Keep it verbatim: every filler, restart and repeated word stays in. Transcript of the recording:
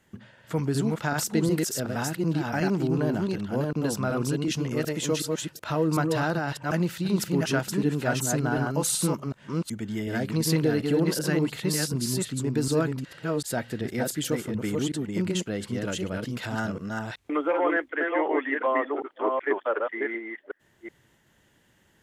Vom Besuch Fassbendix erwarten die Einwohner nach den Worten des maronitischen Erzbischofs Paul Matara eine Friedensbotschaft für den ganzen Nahen Osten. Über die Ereignisse in der Region seien Christen wie Muslime besorgt, sagte der Erzbischof von Beirut im Gespräch mit Radio Vatikan.